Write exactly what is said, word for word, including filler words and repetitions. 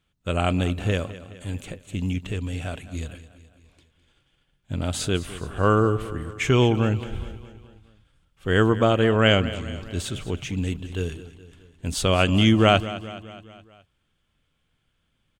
that I need help, and can you tell me how to get it? And I said, for her, for your children, for everybody around you, this is what you need to do. And so I knew right